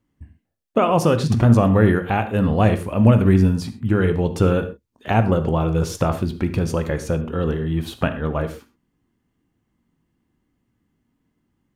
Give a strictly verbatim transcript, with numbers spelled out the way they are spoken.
But also, it just depends on where you're at in life. One of the reasons you're able to ad-lib a lot of this stuff is because, like I said earlier, you've spent your life